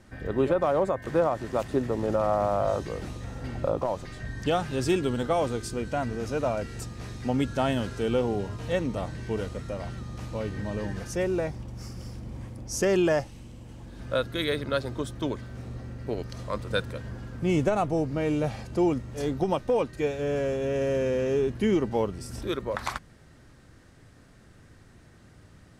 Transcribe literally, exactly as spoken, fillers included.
ja kui seda ei osata teha, siis läheb sildumine kaoseks. jah, ja sildumine kaoseks võib tähendada seda, et ma mitte ainult ei lõhu enda purjekat ära, vaid ma lõhun ka selle, selle. Kõige esimene asi on, kust tuul puhub antud hetkel. Nii, täna puhub meil tuult kummalt poolt tüürboordist. Tüürboordist.